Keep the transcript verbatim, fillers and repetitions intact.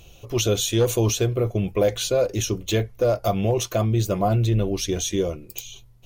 La possessió fou sempre complexa i subjecta a molts canvis de mans i negociacions.